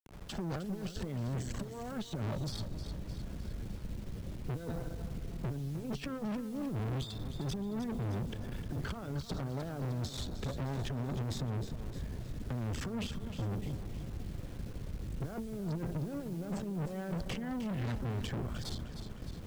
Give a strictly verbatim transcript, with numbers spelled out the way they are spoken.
to understand for ourselves that the nature of the universe is enlightenment, because I'll add this to add to what we said in the first meeting. That means that really nothing bad can happen to us.